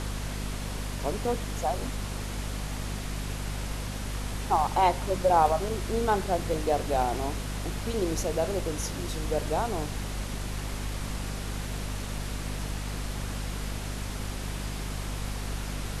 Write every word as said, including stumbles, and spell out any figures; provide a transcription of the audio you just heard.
Quanto ci sei? No, ecco, brava, mi, mi manca anche il gargano. E quindi mi sai dare dei consigli sul gargano?